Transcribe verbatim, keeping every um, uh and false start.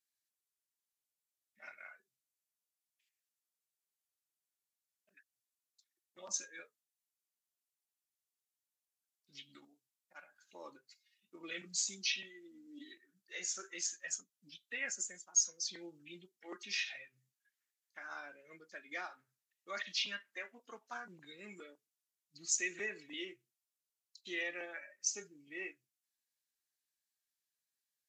Caralho. Nossa, eu. De dor. Caraca, foda. Eu lembro de sentir. Essa, essa, de ter essa sensação assim, ouvindo Portishead. Caramba, tá ligado? Eu acho que tinha até uma propaganda do C V V, que era C V V.